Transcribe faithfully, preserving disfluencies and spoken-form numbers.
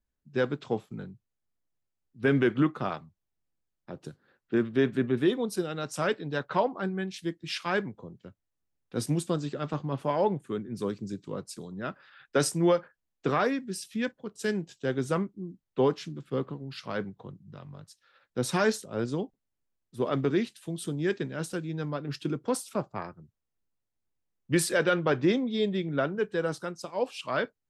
der Betroffenen, wenn wir Glück haben, hatte. Wir, wir, wir bewegen uns in einer Zeit, in der kaum ein Mensch wirklich schreiben konnte. Das muss man sich einfach mal vor Augen führen in solchen Situationen. Ja? Dass nur drei bis vier Prozent der gesamten deutschen Bevölkerung schreiben konnten damals. Das heißt also, so ein Bericht funktioniert in erster Linie mal im Stille-Post-Verfahren. Bis er dann bei demjenigen landet, der das Ganze aufschreibt